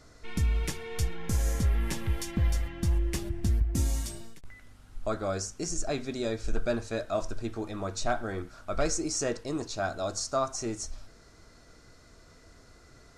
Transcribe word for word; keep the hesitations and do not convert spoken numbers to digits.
Hi guys, this is a video for the benefit of the people in my chat room. I basically said in the chat that I'd started